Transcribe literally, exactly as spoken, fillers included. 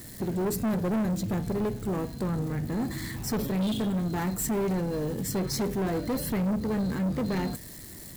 ఇక్కడ చూస్తున్నారు కదా మంచిగా అక్రిలిక్ క్లాత్తో అనమాట. సో ఫ్రంట్ మనం బ్యాక్ సైడ్ స్వెట్ షర్ట్లో అయితే ఫ్రంట్ వన్ అంటే బ్యాక్